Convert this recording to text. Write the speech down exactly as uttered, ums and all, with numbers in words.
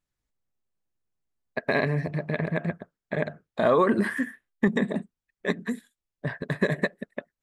اقول.